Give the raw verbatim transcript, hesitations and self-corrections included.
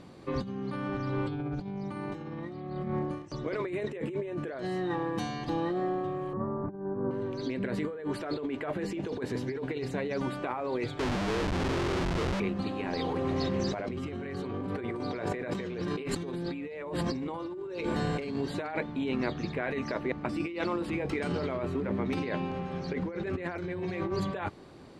Bueno, mi gente, aquí mientras mientras sigo degustando mi cafecito, pues espero que les haya gustado esto el día de hoy. Para mí siempre es un gusto y un placer hacerles estos videos. No dude en usar y en aplicar el café, así que ya no lo siga tirando a la basura, familia. Recuerden dejarme un me gusta